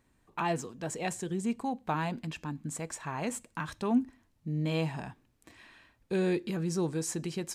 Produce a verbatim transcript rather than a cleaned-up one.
Also, das erste Risiko beim entspannten Sex heißt, Achtung, Nähe. Äh, ja, wieso? Wirst du dich jetzt